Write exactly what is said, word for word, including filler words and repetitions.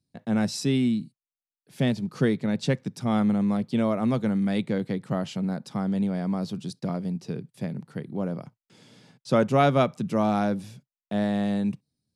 and I see Phantom Creek, and I check the time, and I'm like, you know what? I'm not going to make OK Crush on that time anyway. I might as well just dive into Phantom Creek, whatever. So I drive up the drive, and